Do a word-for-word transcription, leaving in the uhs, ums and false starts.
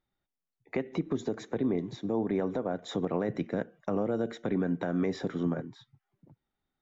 Aquest tipus d'experiments va obrir el debat sobre l'ètica a l'hora d'experimentar amb éssers humans.